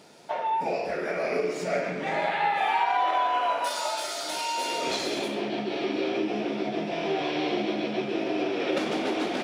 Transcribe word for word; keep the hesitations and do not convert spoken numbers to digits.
For the revolution!